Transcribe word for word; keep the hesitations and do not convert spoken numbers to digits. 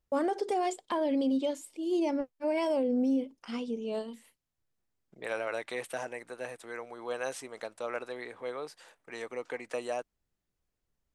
¿Cuándo tú te vas a dormir? Y yo, sí, ya me voy a dormir. Ay, Dios. Mira, la verdad que estas anécdotas estuvieron muy buenas y me encantó hablar de videojuegos, pero yo creo que ahorita ya